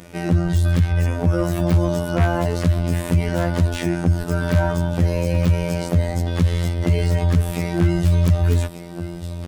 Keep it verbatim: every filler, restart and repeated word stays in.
You're lost in a world full of lies. You feel like the truth, but I'm amazed and dazed and confused.